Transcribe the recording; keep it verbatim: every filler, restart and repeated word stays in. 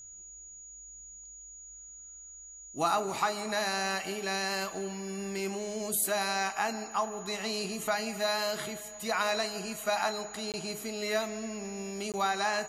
وأوحينا إلى أم موسى أن أرضعيه فإذا خفت عليه فألقيه في اليم ولا